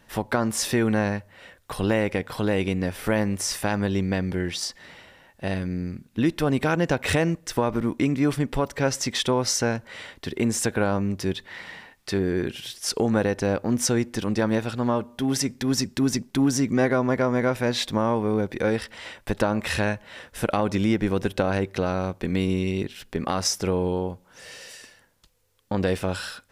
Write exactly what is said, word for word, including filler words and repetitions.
von ganz vielen Kollegen, Kolleginnen, Friends, Family Members, ähm, Leute, die ich gar nicht kennt, die aber irgendwie auf meinen Podcast sind gestossen, durch Instagram, durch, durch das Umreden und so weiter. Und ich habe mich einfach nochmal tausend, tausend, tausend, tausend, mega, mega, mega fest mal weil ich bei euch bedanken für all die Liebe, die ihr da habt gelassen, bei mir, beim Astro und einfach